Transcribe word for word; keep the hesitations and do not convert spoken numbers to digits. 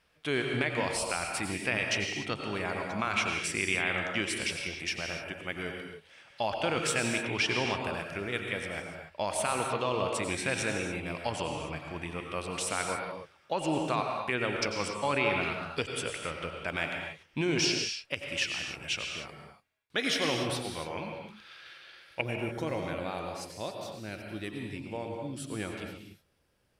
Ő Megastar című tehetség kutatójának második szériájának győzteseként ismerhettük meg őt. A török szentmiklósi roma telepről érkezve a Szállok a Dallal című szerzeményével azonnal meghódította az országot. Azóta például csak az arénát ötször töltötte meg. Nős, egy kislány édesapja. Meg is van a húsz fogalom, amelyből Karamell választhat, mert ugye mindig van húsz olyan